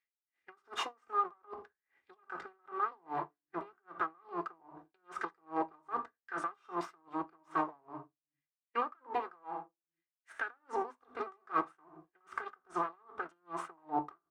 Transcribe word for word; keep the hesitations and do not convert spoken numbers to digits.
И вот получилось наоборот. Его, который нормального, его напоминал около несколько минут назад казавшемуся уютным салону. И он как бегал, стараясь быстро передвигаться, насколько позволяла падение самолета.